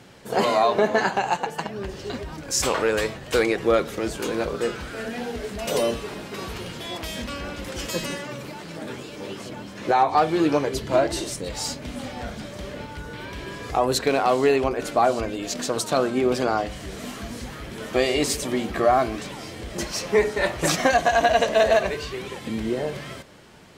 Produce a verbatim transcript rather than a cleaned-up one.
It's not really. I don't think it'd work for us really, that would it? Oh well. Now, I really wanted to purchase this. I was gonna, I really wanted to buy one of these because I was telling you, wasn't I? But it is three grand. Yeah.